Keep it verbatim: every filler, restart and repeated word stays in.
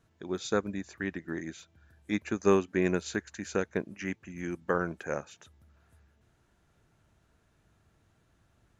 it was seventy-three degrees, each of those being a sixty second G P U burn test.